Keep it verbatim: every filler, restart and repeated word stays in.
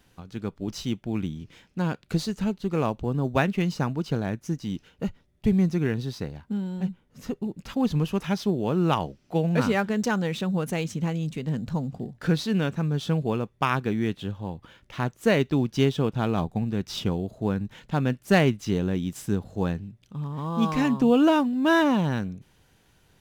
啊，这个不弃不离。那可是他这个老婆呢，完全想不起来自己，哎，对面这个人是谁啊？嗯，哎，他他为什么说他是我老公啊？而且要跟这样的人生活在一起，他一定觉得很痛苦。可是呢，他们生活了八个月之后，她再度接受她老公的求婚，他们再结了一次婚。哦，你看多浪漫！